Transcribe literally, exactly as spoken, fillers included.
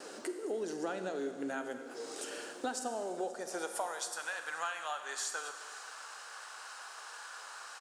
all this rain that we've been having. Last time I was walking through the forest and it had been raining like this, there was a